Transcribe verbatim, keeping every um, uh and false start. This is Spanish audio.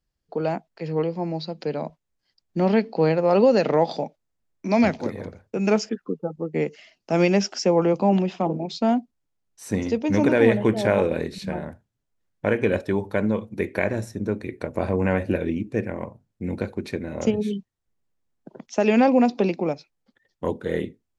película que se volvió famosa, pero no recuerdo, algo de rojo, no me Ok, a acuerdo. ver. Tendrás que escuchar porque también es que se volvió como muy famosa. Estoy Sí, nunca la pensando había como en esa escuchado a época. ella. Ahora que la estoy buscando de cara, siento que capaz alguna vez la vi, pero nunca escuché nada de ella. Sí, salió en algunas películas. Ok.